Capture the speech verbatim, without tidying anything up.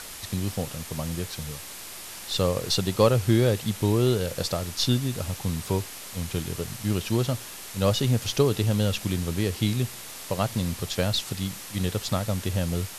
Det er en udfordring for mange virksomheder. Så, så det er godt at høre, at I både er startet tidligt og har kunnet få eventuelle nye ressourcer, men også I har forstået det her med at skulle involvere hele forretningen på tværs, fordi vi netop snakker om det her med